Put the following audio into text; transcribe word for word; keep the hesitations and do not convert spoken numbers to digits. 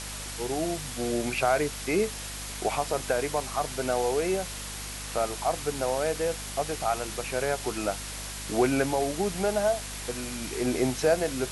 حروب ومش عارف ايه، وحصل تقريبا حرب نووية. فالحرب النووية ديت قضت على البشرية كلها، واللي موجود منها ال... الإنسان اللي